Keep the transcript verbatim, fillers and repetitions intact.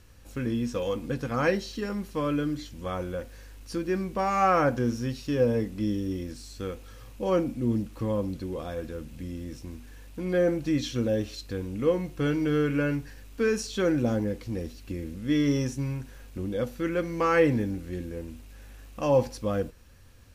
Fließer und mit reichem, vollem Schwalle zu dem Bade sich ergieße. Und nun komm, du alter Biesen, nimm die schlechten Lumpenhüllen, bist schon lange Knecht gewesen, nun erfülle meinen Willen. Auf zwei